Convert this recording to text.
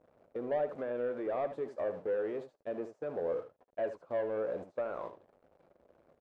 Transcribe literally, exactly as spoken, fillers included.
In like manner, the objects are various and dissimilar as color and sound.